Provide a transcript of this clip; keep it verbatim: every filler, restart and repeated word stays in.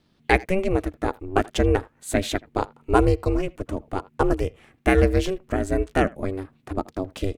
ꯑꯦꯛꯇꯤꯡꯒꯤ ꯃꯊꯛꯇ ꯕच्ꯆꯟꯅ ꯁꯩꯁꯛꯄ, ꯃꯃꯤ ꯀꯨꯝꯍꯩ ꯄꯨꯊꯣꯛꯄ ꯑꯃꯗꯤ ꯇꯦꯂꯤꯚꯤꯖꯟ ꯄ꯭ꯔꯖꯦꯟꯇꯔ ꯑꯣꯏꯅ ꯊꯕꯛ ꯇꯧꯈꯤ꯫